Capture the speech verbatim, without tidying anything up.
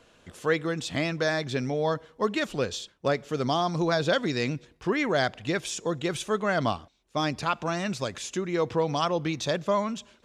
Fragrance, handbags, and more, or gift lists, like for the mom who has everything, pre-wrapped gifts or gifts for grandma. Find top brands like Studio Pro Model Beats headphones